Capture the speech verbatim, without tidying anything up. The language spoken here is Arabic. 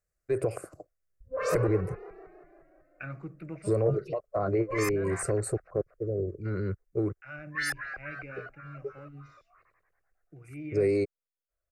ليه تحفة، بحبه جدا. انا كنت خصوصا هو بفكر بيتحط عليه ان انا صوص سكر كده و... م- م. قول. اعمل حاجة تانية خالص، زي وهي ايه؟